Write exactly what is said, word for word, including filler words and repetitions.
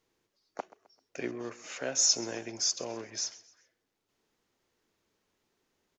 They were fascinating stories.